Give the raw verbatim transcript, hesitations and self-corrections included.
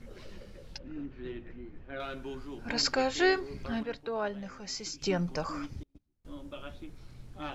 Расскажи о виртуальных ассистентах.